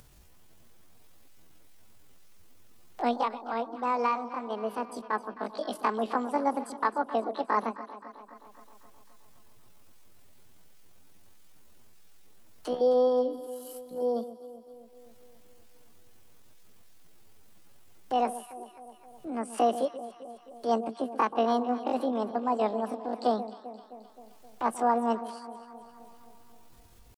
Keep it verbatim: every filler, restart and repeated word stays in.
Oiga, voy a hablar también de salchipapa, porque está muy famoso la salchipapa. ¿Qué es lo que pasa? Sí, sí. Pero no sé si siento que está teniendo un crecimiento mayor, no sé por qué, casualmente.